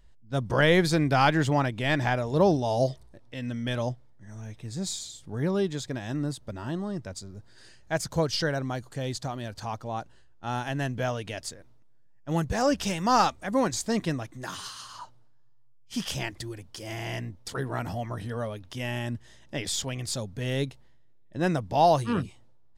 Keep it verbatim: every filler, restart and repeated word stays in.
The Braves and Dodgers one again had a little lull in the middle. You're like, is this really just going to end this benignly? That's a, that's a quote straight out of Michael Kay. He's taught me how to talk a lot. Uh, and then Belly gets it. And when Belly came up, everyone's thinking like, nah, he can't do it again. Three-run homer hero again. And he's swinging so big. And then the ball, he mm.